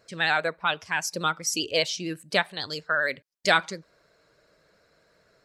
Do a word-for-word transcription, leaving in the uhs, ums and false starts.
to my other podcast, Democracy-ish, you've definitely heard Doctor